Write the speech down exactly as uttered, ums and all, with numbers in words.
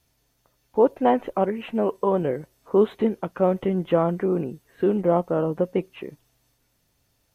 Portland's original owner, Houston accountant John Rooney, soon dropped out of the picture.